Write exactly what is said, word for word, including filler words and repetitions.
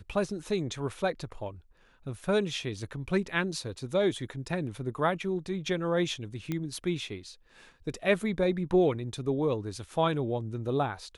a pleasant thing to reflect upon, and furnishes a complete answer to those who contend for the gradual degeneration of the human species, that every baby born into the world is a finer one than the last,